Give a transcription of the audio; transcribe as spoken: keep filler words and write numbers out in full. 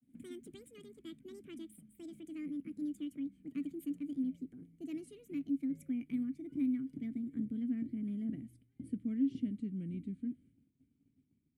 planned to bring to northern Quebec many projects slated for development on Innu territory without the consent of the Innu people. The demonstrators met in Phillips Square and walked to the Plein Nord building on Boulevard René Lévesque. Supporters chanted many different